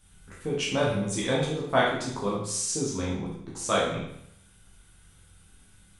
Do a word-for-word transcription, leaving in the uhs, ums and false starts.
Fitch met him as he entered the faculty club, sizzling with excitement.